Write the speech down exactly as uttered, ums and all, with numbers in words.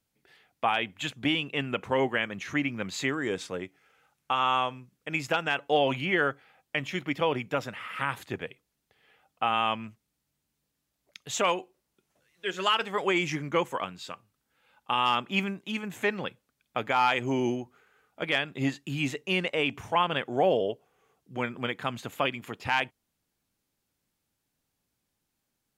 by just being in the program and treating them seriously. Um, and he's done that all year. And truth be told, he doesn't have to be. Um, so there's a lot of different ways you can go for unsung. Um, even even Finley, a guy who, again, his he's in a prominent role when when it comes to fighting for tag